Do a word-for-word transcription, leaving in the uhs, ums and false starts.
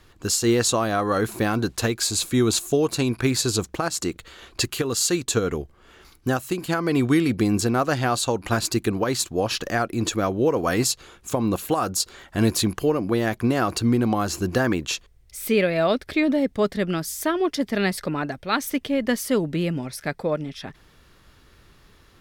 The C S I R O found it takes as few as fourteen pieces of plastic to kill a sea turtle. Now think how many wheelie bins and other household plastic and waste washed out into our waterways from the floods, and it's important we act now to minimise the damage. Ciro je otkrio da je potrebno samo četrnaest komada plastike da se ubije morska kornjača.